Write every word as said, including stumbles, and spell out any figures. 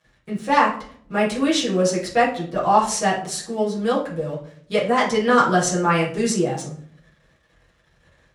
In fact, my tuition was expected to offset the school's milk bill, yet that did not lessen my enthusiasm.